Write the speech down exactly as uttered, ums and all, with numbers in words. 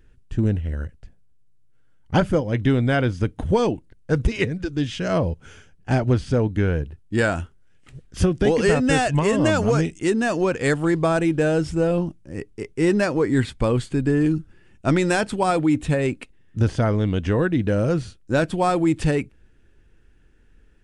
to inherit. I felt like doing that as the quote at the end of the show. That was so good. Yeah. So think well, about isn't that, this mom. Isn't that, what, I mean, isn't that what everybody does, though? Isn't that what you're supposed to do? I mean, that's why we take... The silent majority does. That's why we take